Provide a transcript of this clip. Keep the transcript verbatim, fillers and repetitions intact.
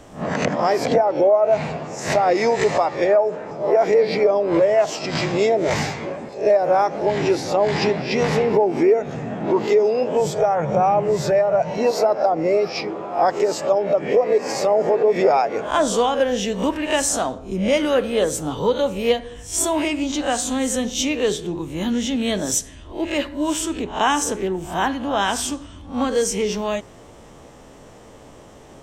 mas que agora saiu do papel e a região leste de Minas terá condição de desenvolver, porque um dos gargalos era exatamente a questão da conexão rodoviária. As obras de duplicação e melhorias na rodovia são reivindicações antigas do governo de Minas. O percurso que passa pelo Vale do Aço, uma das regiões